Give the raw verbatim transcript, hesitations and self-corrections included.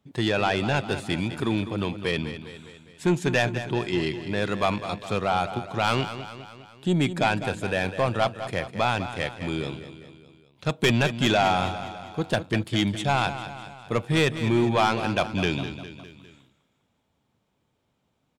วิทยาลัยนาฏศิลป์กรุงพนมเปญซึ่งแสดงเป็นตัวเอกในระบำอัปสราทุกครั้งที่มีการจัดแสดงต้อนรับแขกบ้านแขกเมืองถ้าเป็นนักกีฬาก็จัดเป็นทีมชาติประเภทมือวางอันดับหนึ่ง